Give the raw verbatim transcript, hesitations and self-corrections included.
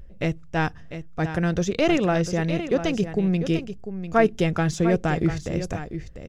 että, että vaikka ne on tosi erilaisia, niin jotenkin kumminkin kaikkien kanssa on jotain yhteistä.